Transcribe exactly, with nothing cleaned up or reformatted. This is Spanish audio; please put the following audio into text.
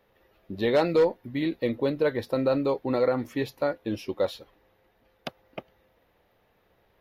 Llegando, Bill encuentra que están dando una gran fiesta en su casa.